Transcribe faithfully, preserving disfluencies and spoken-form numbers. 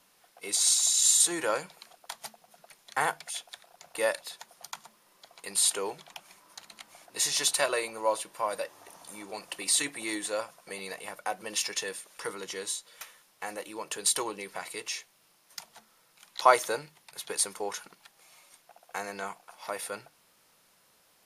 is sudo apt get install. This is just telling the Raspberry Pi that you want to be super user, meaning that you have administrative privileges, and that you want to install a new package. Python, this bit's important, and then a hyphen,